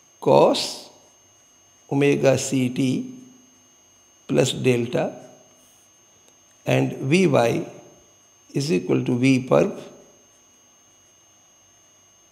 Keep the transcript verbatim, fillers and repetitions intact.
cos omega ct plus delta, and Vy is equal to V perp